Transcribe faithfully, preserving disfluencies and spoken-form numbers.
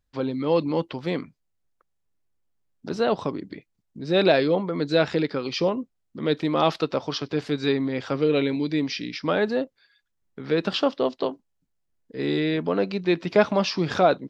אבל הם מאוד מאוד טובים. וזהו חביבי. וזה להיום, באמת זה החלק הראשון. באמת אם אהבת אתה יכול לשתף את זה עם חבר ללימודים שישמע את זה, ותחשוב טוב טוב. בוא נגיד, תיקח משהו אחד